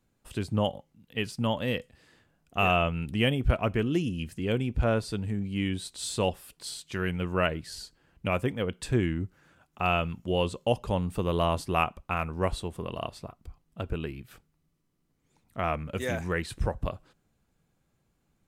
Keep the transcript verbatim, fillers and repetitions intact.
It's not. It's not it. Yeah. Um, the only per- I believe the only person who used softs during the race. No, I think there were two. Um, was Ocon for the last lap and Russell for the last lap. I believe. Um, if yeah. you race proper.